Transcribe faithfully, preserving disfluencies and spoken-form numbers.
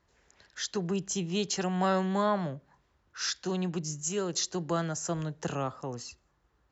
чтобы идти вечером мою маму что нибудь сделать чтобы она со мной трахалась